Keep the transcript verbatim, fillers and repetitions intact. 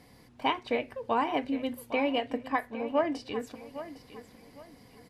Patrick, why have you been staring at the carton of orange juice?